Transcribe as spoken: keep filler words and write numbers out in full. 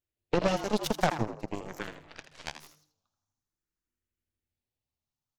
به نظر چه تفاوتی بین زن